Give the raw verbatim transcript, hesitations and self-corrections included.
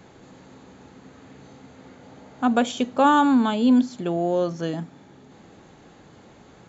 обо щекам моим слезы